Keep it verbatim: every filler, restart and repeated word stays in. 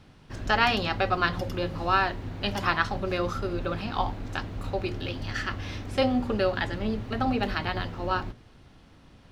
จะได้อย่างเงี้ยไปประมาณหกเดือนเพราะว่าในสถานะของคุณเบลคือโดนให้ออกจากโควิดอะไรอย่างเงี้ยค่ะซึ่งคุณเบลอาจจะไม่ไม่ต้องมีปัญหาด้านนั้นเพราะว่า